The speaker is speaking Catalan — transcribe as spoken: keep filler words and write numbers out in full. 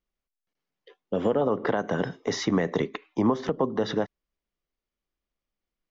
La vora del cràter és simètric i mostra poc desgast.